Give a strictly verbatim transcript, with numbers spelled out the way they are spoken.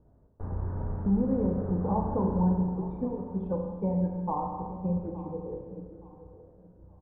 Nereus was also one of the two official standard fonts of Cambridge University.